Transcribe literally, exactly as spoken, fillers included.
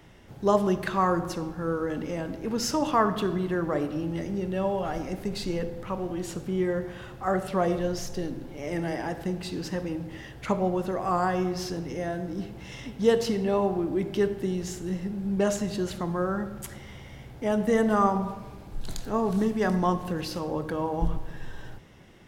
lovely cards from her, and, and it was so hard to read her writing. You know, I, I think she had probably severe arthritis, and, and I, I think she was having trouble with her eyes, and, and yet, you know, we, we'd get these messages from her. And then, um, oh, maybe a month or so ago,